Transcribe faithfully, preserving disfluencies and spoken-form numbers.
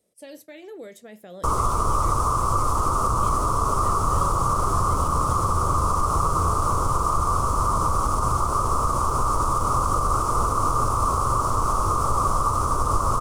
So I was spreading the word to my fellow